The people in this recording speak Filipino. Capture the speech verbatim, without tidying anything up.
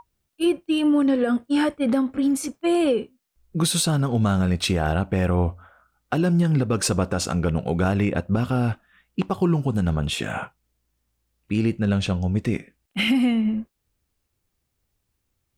Eh di mo na lang ihatid ang prinsipe. Gusto sanang umangal ni Chiara pero alam niyang labag sa batas ang ganong ugali at baka ipakulong ko na naman siya. Pilit na lang siyang ngumiti.